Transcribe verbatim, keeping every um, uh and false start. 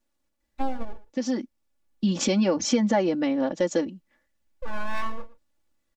就是以前有，现在也没了，在这里。